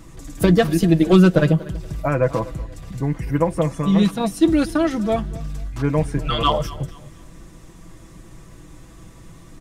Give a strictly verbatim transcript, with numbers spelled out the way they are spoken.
Faites gaffe s'il a des grosses attaques. Hein. Ah d'accord. Donc je vais lancer un singe. Il est sensible le singe ou pas? Je vais lancer. Non, non, je crois.